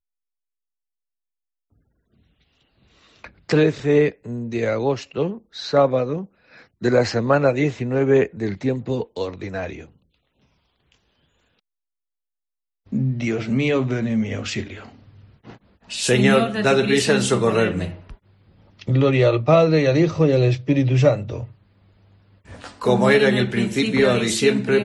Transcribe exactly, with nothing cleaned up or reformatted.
trece de agosto, sábado, de la semana diecinueve del tiempo ordinario. Dios mío, ven en mi auxilio. Señor, dad prisa en socorrerme. Gloria al Padre, y al Hijo, y al Espíritu Santo. Como era en el principio, ahora y siempre,